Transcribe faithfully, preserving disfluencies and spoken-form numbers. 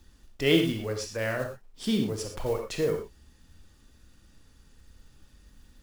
Davy was there. He was a poet too.